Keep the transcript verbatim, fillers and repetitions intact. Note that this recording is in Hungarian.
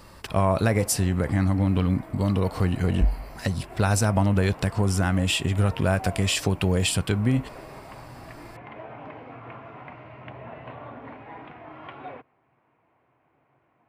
A legegyszerűbbeken, ha gondolunk, gondolok, hogy, hogy egy plázában oda jöttek hozzám, és, és gratuláltak, és fotó, és stb.